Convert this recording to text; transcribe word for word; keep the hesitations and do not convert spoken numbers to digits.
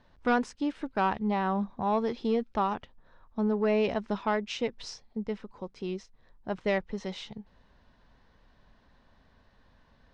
Vronsky forgot now all that he had thought on the way of the hardships and difficulties of their position.